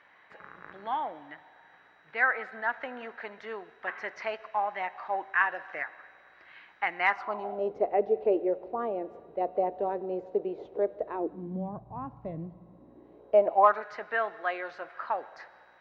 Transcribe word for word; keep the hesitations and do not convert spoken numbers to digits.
blown, there is nothing you can do but to take all that coat out of there. And that's when you need to educate your clients that that dog needs to be stripped out more often in order to build layers of coat.